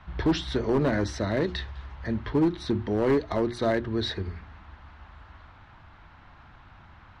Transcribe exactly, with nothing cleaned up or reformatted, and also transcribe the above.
pushed the owner aside and pulled the boy outside with him.